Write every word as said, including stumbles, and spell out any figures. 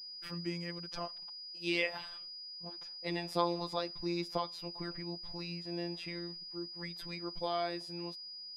from being able to talk. Yeah. What? And then someone was like, please talk to some queer people, please. And then she re retweet replies and was